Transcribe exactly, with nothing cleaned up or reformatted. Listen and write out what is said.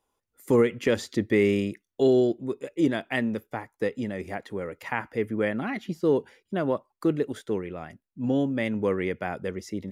for it just to be all, you know, and the fact that, you know, he had to wear a cap everywhere. And I actually thought, you know what, good little storyline. More men worry about their receding.